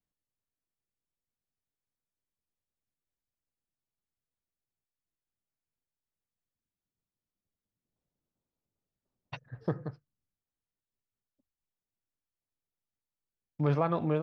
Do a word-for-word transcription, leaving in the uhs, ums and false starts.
Mas lá não, mas